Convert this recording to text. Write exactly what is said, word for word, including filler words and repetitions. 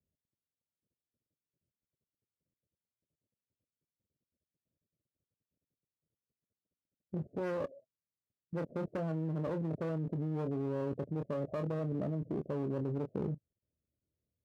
بس بس انت هن- هنعوز مكان كبير وتكلفة الحوار ده للأمانة شيء طيب ولا ظروفه ايه؟